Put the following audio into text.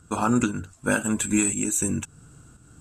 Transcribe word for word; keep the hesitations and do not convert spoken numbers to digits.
behandeln, während wir hier sind.